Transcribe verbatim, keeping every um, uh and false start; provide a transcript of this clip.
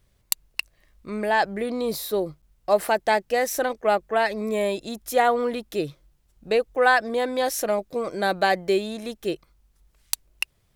Mlabliniso ofatake sran kla-kla nye itiawu like. Bekula mia-mia sranku na badei like.